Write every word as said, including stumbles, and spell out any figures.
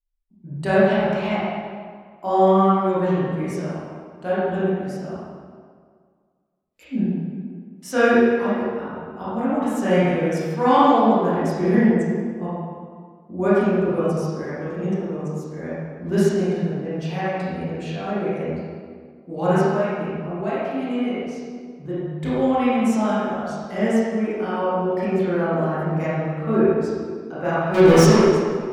Don't have a cap on your vision for yourself. Don't limit yourself. So I, I, what I want to say here is, from all of that experience of working with the worlds of spirit, looking into the worlds of spirit, listening to them, them chatting to me, them showing me things, what is awakening? Awakening is the dawning inside of us as we are walking through our life and getting clues about who this is.